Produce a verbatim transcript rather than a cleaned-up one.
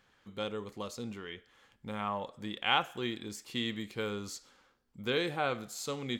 better with less injury. Now, the athlete is key because they have so many